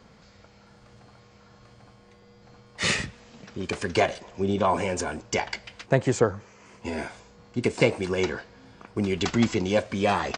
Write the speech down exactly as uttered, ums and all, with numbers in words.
You can forget it. We need all hands on deck. Thank you, sir. Yeah. You can thank me later when you're debriefing the F B I.